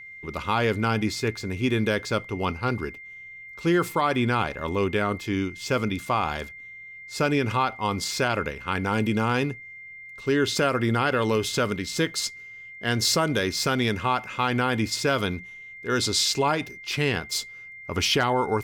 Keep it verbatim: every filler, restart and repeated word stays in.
with a high of ninety-six and a heat index up to one hundred. Clear Friday night, our low down to seventy-five. Sunny and hot on Saturday, high ninety-nine. Clear Saturday night, our low seventy-six. And Sunday, sunny and hot, high ninety-seven. There is a slight chance of a shower or